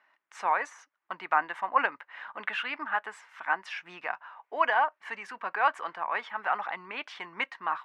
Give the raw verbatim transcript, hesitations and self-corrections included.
Zeus und die Bande vom Olymp. Und geschrieben hat es Franz Schwieger. Oder für die Supergirls unter euch haben wir auch noch ein Mädchen-Mitmach-